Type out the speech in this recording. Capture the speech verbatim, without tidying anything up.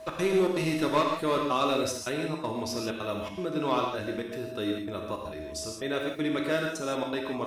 نستعين به تبارك وتعالى نستعين. اللهم صل على محمد وعلى اهل بيته الطيبين الطاهرين المستضعفين في كل مكان. السلام عليكم.